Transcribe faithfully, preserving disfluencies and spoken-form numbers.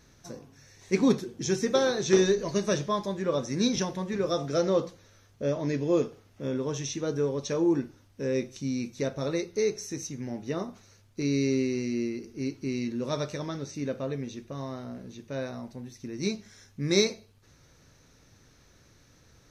Écoute, je sais pas, je, encore une fois, j'ai pas entendu le Rav Zini, j'ai entendu le Rav Granot euh, en hébreu, euh, le Rosh Yeshiva de Orot Shaul, euh, qui, qui a parlé excessivement bien, et, et, et le Rav Ackerman aussi, il a parlé, mais j'ai pas, j'ai pas entendu ce qu'il a dit, mais